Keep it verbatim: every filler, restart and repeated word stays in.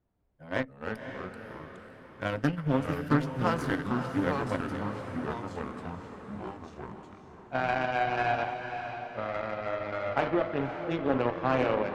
Alright? Uh, then what was the first concert you ever went to? Uh, uh, I grew up in Cleveland, Ohio, and